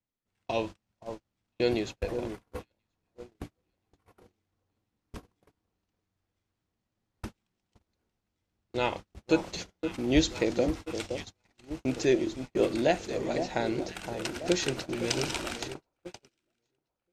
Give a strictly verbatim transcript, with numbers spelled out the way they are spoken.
of of your newspaper. Now, put the newspaper into your left or right hand and push into the middle.